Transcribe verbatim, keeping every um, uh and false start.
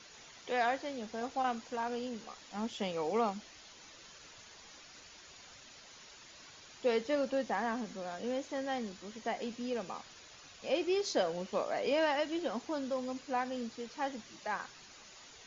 对，而且你可以换 plug in 嘛，然后省油了。对，这个对咱俩很重要，因为现在你不是在 A B 了吗？你 A B 省无所谓，因为 A B 省混动跟 plug in 其实差距不大。